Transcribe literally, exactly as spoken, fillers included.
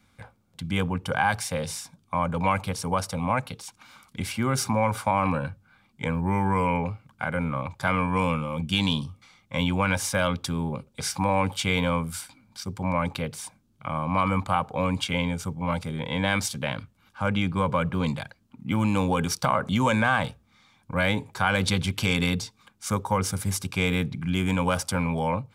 to be able to access uh, the markets, the Western markets. If you're a small farmer in rural, I don't know, Cameroon or Guinea, and you want to sell to a small chain of supermarkets, uh, mom and pop owned chain of supermarket in, in Amsterdam, how do you go about doing that? You wouldn't know where to start. You and I, right? College educated, so-called sophisticated, live in the Western world.